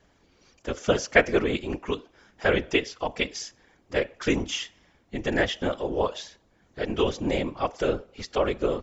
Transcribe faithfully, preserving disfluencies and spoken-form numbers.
The first category includes heritage orchids that clinch international awards and those named after historical